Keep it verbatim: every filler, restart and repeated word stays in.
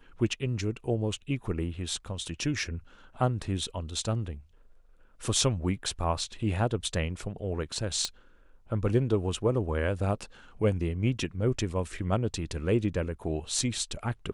which injured almost equally his constitution and his understanding. For some weeks past he had abstained from all excess, and Belinda was well aware that, when the immediate motive of humanity to Lady Delacour ceased to act